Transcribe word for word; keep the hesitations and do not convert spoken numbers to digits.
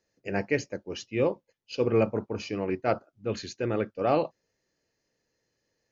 en aquesta qüestió sobre la proporcionalitat del sistema electoral